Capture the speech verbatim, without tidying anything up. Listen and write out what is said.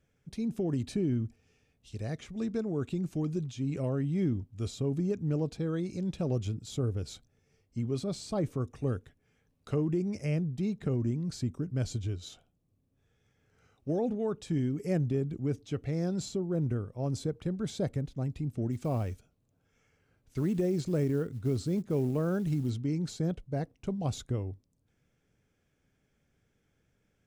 nineteen forty-two, he'd actually been working for the G R U, the Soviet Military Intelligence Service. He was a cipher clerk, coding and decoding secret messages. World War Two ended with Japan's surrender on September second, nineteen forty-five. Three days later, Gouzenko learned he was being sent back to Moscow.